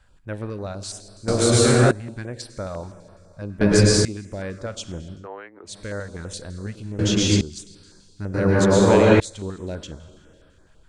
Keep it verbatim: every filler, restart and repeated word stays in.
Nevertheless, no sooner had he been expelled and been succeeded by a Dutchman gnawing asparagus and reeking of cheeses than there was already a Stuart legend.